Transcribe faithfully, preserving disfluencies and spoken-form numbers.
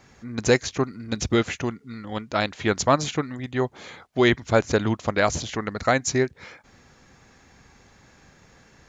ein sechs Stunden, ein zwölf Stunden und ein vierundzwanzig Stunden Video, wo ebenfalls der Loot von der ersten Stunde mit reinzählt.